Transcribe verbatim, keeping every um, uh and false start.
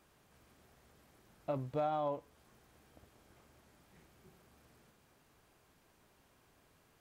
about